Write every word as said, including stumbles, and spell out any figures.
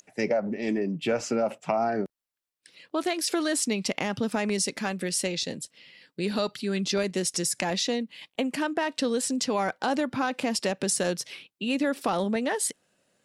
I think I'm in in just enough time. Well, thanks for listening to Amplify Music Conversations. We hope you enjoyed this discussion and come back to listen to our other podcast episodes, either following us